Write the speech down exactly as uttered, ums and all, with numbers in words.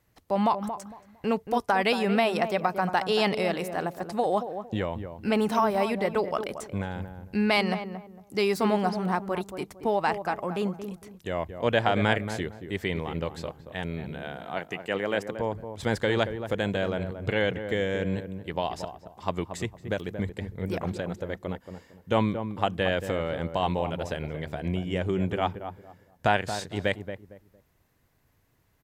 på makt. Nu pottar det ju mig att jag bara kan ta en öl istället för två. Ja. Men inte har jag ju det dåligt. Nej. Men det är ju så många som det här på riktigt påverkar ordentligt. Ja, och det här märks ju i Finland också. En uh, artikel jag läste på Svenska Yle för den delen, brödkön i Vasa har vuxit väldigt mycket under ja. de senaste veckorna. De hade för en par månader sedan ungefär niohundra pers i veckan.